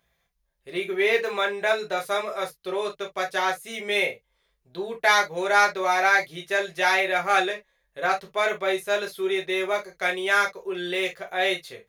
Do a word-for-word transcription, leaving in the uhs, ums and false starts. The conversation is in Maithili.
ऋग्वेद मण्डल दसम स्तोत्र पचासीमे, दूटा घोड़ा द्वारा घीचल जाय रहल रथपर बैसल सूर्यदेवक कनियाँक उल्लेख अछि।